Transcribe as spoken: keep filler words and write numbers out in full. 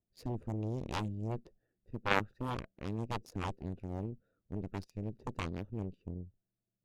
Sinfonie erhielt, verbrachte er einige Zeit in Rom und übersiedelte dann nach München.